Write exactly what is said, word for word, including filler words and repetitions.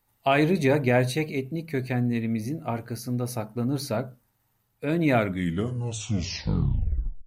Ayrıca gerçek etnik kökenlerimizin arkasında saklanırsak, önyargıyla nasılsın?